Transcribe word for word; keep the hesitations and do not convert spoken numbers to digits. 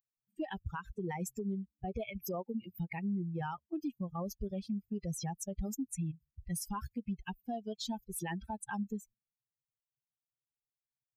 für erbrachte Leistungen bei der Entsorgung im vergangenen Jahr und die Vorausberechnung für das Jahr zweitausendzehn. Das Fachgebiet Abfallwirtschaft des Landratsamtes